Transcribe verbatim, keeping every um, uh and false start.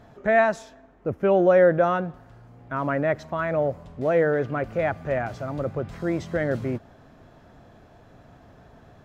Pass the fill layer done. Now my next final layer is my cap pass, and I'm going to put three stringer beads.